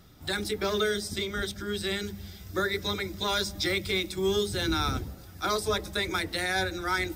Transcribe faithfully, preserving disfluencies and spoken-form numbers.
Dempsey Builders, Seamers, Cruise Inn, Berge Plumbing Plus, J K Tools, and uh, I'd also like to thank my dad and Ryan